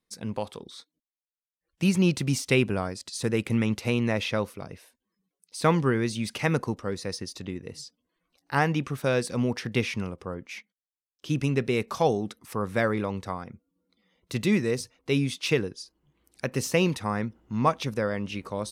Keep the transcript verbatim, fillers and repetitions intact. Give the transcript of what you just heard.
and bottles. These need to be stabilised so they can maintain their shelf life. Some brewers use chemical processes to do this. Andy prefers a more traditional approach, keeping the beer cold for a very long time. To do this, they use chillers. At the same time, much of their energy costs